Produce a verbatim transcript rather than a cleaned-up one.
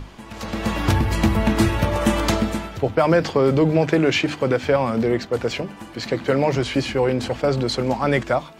Pour permettre d'augmenter le chiffre d'affaires de l'exploitation, puisqu'actuellement je suis sur une surface de seulement un hectare.